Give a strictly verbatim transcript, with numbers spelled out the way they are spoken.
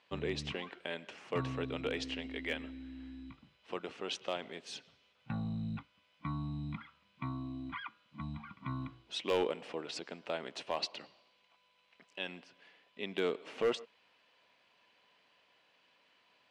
on the A string and third fret on the A string again. For the first time it's slow, and for the second time it's faster. And in the first